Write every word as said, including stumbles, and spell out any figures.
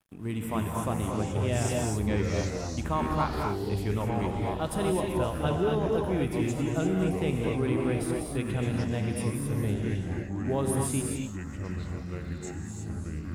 really find it funny when you're yeah. falling yeah. over. You can't pratfall if you're not really. I'll tell you what, Phil, I will agree with you. The only thing that really risked becoming a negative for me was the C G.